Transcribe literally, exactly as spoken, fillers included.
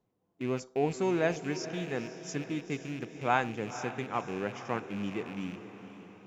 It was also less risky than simply taking the plunge and setting up a restaurant immediately.